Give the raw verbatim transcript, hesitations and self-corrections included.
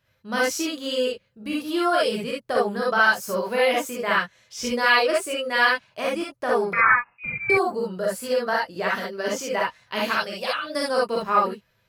ꯃꯁꯤꯒꯤ video edit ꯇꯧꯅꯕ software ꯑꯁꯤꯅ ꯁꯤꯟꯅꯥꯏꯕꯁꯤꯡꯅ ꯑꯦꯗꯤꯠ ꯇꯧꯕ ꯚꯤꯗꯤꯑꯣꯒꯨꯝꯕ ꯁꯦꯝꯕ ꯌꯥꯍꯟꯕ ꯑꯁꯤꯗ ꯑꯩꯍꯥꯛꯅ ꯌꯥꯝꯅ ꯉꯛꯄ ꯐꯥꯎꯏ ꯫